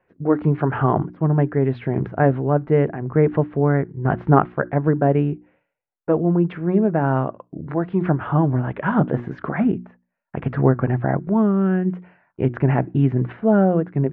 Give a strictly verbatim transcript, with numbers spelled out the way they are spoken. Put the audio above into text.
working from home. It's one of my greatest dreams. I've loved it. I'm grateful for it. That's not for everybody. But when we dream about working from home, we're like, oh, this is great. I get to work whenever I want. It's going to have ease and flow. It's going to